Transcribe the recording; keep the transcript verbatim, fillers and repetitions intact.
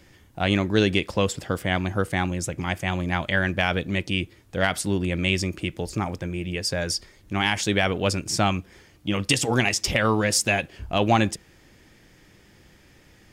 uh, you know, really get close with her family. Her family is like my family now. Aaron Babbitt, Mickey, they're absolutely amazing people. It's not what the media says. You know, Ashley Babbitt wasn't some, you know, disorganized terrorist that uh, wanted to.